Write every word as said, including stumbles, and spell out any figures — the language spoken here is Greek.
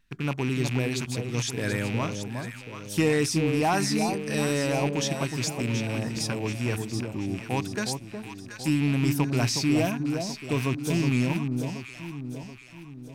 πριν από λίγες μέρες από τις εκδόσεις Στερέωμα και συνδυάζει, ε, όπως είπα και στην εισαγωγή αυτού του podcast, την μυθοπλασία, το δοκίμιο